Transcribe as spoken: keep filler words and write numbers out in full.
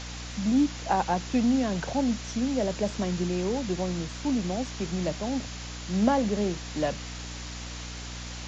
Blick a, a tenu un grand meeting à la place Mendeleo devant une foule immense qui est venue l'attendre, malgré la